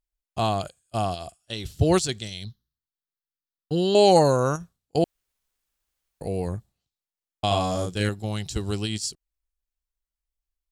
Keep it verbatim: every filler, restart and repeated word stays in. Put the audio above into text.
uh, uh, a Forza game, or or or uh, they're going to release